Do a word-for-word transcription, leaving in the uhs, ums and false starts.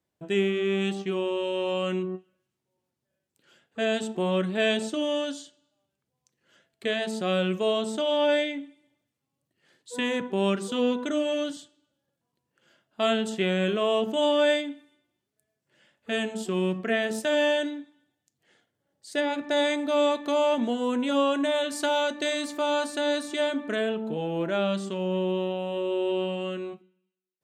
Es por Jesús que salvo soy, si por su cruz al cielo voy, en su presencia tengo comunión, Él satisface siempre el corazón.